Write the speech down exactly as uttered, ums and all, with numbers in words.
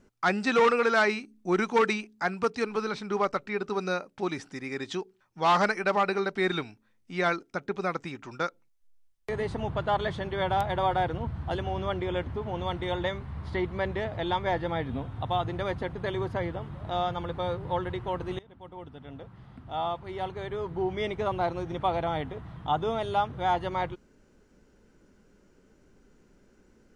അഞ്ച് ലോണുകളിലായി ഒരു കോടി അൻപത്തി ഒൻപത് ലക്ഷം രൂപ തട്ടിയെടുത്തുവെന്ന് പോലീസ് സ്ഥിരീകരിച്ചു. വാഹന ഇടപാടുകളുടെ പേരിലും ഇയാൾ തട്ടിപ്പ് നടത്തിയിട്ടുണ്ട്. ഏകദേശം മുപ്പത്താറ് ലക്ഷം രൂപയുടെ ഇടപാടായിരുന്നു. അതിൽ മൂന്ന് വണ്ടികൾ എടുത്തു. മൂന്ന് വണ്ടികളുടെയും സ്റ്റേറ്റ്മെന്റ് എല്ലാം വ്യാജമായിരുന്നു. അപ്പോൾ അതിന്റെ വെച്ചിട്ട് തെളിവ് സഹിതം നമ്മളിപ്പോൾ ഓൾറെഡി കോടതിയിൽ റിപ്പോർട്ട് കൊടുത്തിട്ടുണ്ട്. അപ്പോൾ ഇയാൾക്ക് ഒരു ഭൂമി എനിക്ക് തന്നായിരുന്നു ഇതിന് പകരമായിട്ട്. അതും എല്ലാം വ്യാജമായിട്ട്